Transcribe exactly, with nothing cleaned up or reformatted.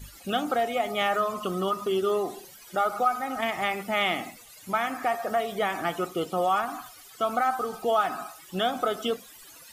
nâng bè ria nhà rong chùm nôn pì ru đòi quan nâng ai an thà bán cắt cái đây dạng ai chốt tuyệt thoá xóm ra pru quan nâng bè chụp